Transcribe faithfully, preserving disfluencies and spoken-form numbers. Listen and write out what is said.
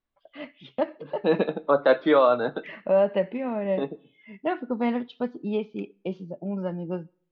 Ou até pior, né? Ou até pior, né? Não, eu fico vendo, tipo assim, e esse, esses, um dos amigos